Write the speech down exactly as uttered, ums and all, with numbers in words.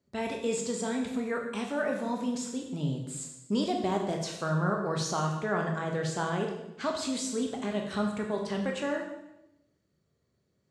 Bed is designed for your ever-evolving sleep needs. Need a bed that's firmer or softer on either side? Helps you sleep at a comfortable temperature?